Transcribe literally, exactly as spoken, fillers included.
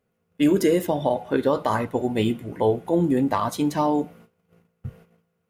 表姐放學去左大埔美湖路公園打韆鞦